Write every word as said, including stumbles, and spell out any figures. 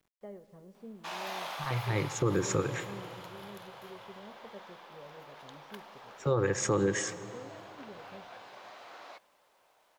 期待を楽しんで、はいはい、そうです、そうです。うん、自分の実力に合った形でやれば楽しいってことそうです、そうです。そういう意味では確